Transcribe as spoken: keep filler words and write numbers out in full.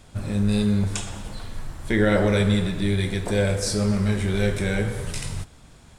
and then figure out what I need to do to get that. So I'm going to measure that guy.